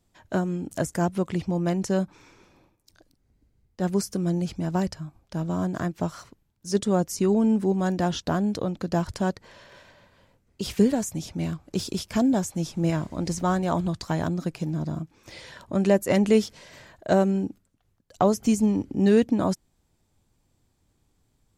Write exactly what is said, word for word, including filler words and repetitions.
Ähm, es gab wirklich Momente, da wusste man nicht mehr weiter. Da waren einfach Situationen, wo man da stand und gedacht hat, ich will das nicht mehr, ich, ich kann das nicht mehr. Und es waren ja auch noch drei andere Kinder da. Und letztendlich ähm, aus diesen Nöten, aus